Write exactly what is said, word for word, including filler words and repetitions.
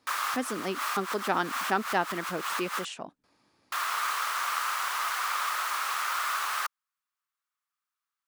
Presently, Uncle John jumped up and approached the official.